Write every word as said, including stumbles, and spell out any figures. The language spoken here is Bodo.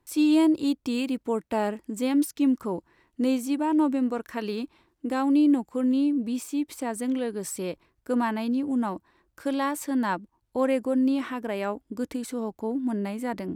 C N E T reporter James किमखौ नैजिबा नबेम्बरखालि गावनि नखरनि बिसि फिसाजों लोगोसे गोमानायनि उनाव खोला सोनाब अरेगननि हाग्रायाव गोथै सह'खौ मोननाय जादों।